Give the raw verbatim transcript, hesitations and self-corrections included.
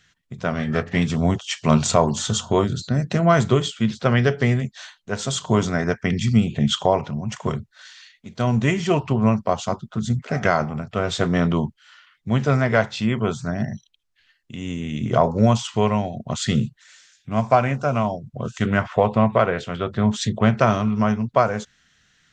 e também depende muito de plano de saúde, essas coisas, né? Tenho mais dois filhos que também dependem dessas coisas, né? E depende de mim, tem escola, tem um monte de coisa. Então, desde outubro do ano passado, eu estou desempregado, né? Estou recebendo muitas negativas, né? E algumas foram, assim, não aparenta não, porque minha foto não aparece, mas eu tenho cinquenta anos, mas não parece